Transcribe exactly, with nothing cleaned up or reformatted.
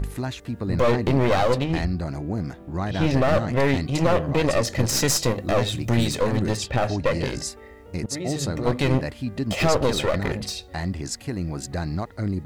flush people in but hiding in reality, and on a whim, right he's not night, very. He's not been as consistent as Breeze over this past decade. It's Breeze also likely that he didn't countless records, and his killing was done not only